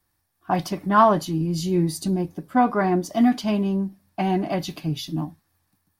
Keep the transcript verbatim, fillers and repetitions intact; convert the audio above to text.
High technology is used to make the programs entertaining and educational.